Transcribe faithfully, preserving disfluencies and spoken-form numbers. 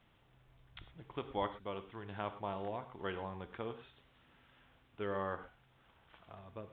The cliff walk's about a three and a half mile walk right along the coast. There are uh, about